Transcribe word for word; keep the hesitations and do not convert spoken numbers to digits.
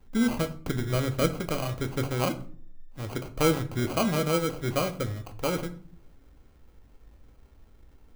You have to be manifested the artist as a light, as it's supposed to be somehow over to the dark and exploding.